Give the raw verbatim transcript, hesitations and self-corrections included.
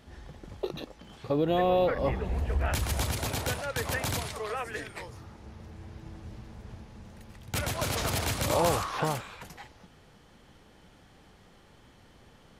Cabrón. Oh. Oh, fuck.